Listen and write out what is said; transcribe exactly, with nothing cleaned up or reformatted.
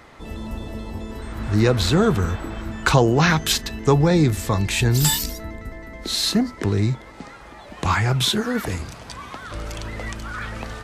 The observer collapsed the wave function simply by observing.